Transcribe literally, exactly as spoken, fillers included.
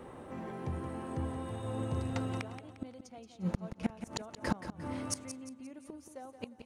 guided meditation podcast dot com, streaming beautiful self